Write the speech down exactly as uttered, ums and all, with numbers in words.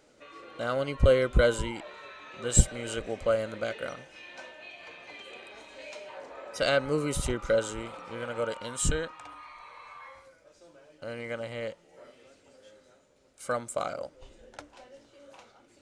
Now when you play your Prezi, this music will play in the background. To add movies to your Prezi, you're going to go to Insert, and you're going to hit From File.